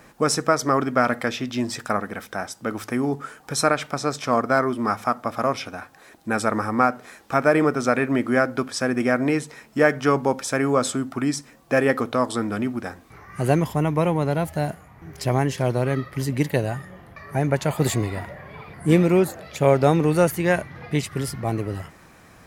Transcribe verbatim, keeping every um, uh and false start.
و سپس مورد بهره‌کشی جنسی قرار گرفته است. به گفته او پسرش پس از چهارده روز موفق به فرار شده. نظر محمد پدری متضرر میگوید دو پسر دیگر نیز یک جا با پسر او از سوی پلیس در یک اتاق زندانی بودند. از همین خانه بارو مادر رفته چمن شهرداری پلیس گیر کرده. همین بچه خودش میگه امروز چهاردهم روز است دیگه پیش پلیس بنده بوده.